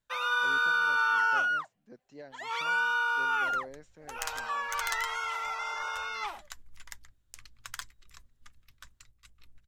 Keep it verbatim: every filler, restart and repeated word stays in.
Habitan en las montañas de Tian Shan del noroeste de China.